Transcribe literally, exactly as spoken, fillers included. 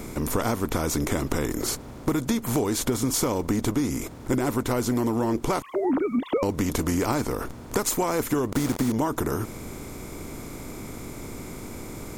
for advertising campaigns. But a deep voice doesn't sell B two B, and advertising on the wrong platform doesn't sell B two B either. That's why if you're a B two B marketer,